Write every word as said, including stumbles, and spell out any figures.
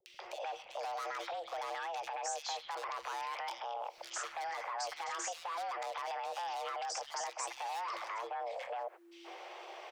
de la matrícula, ¿no? Y de tener un texto para poder eh, hacer una traducción oficial, lamentablemente es algo que solo se accede a través de un, de un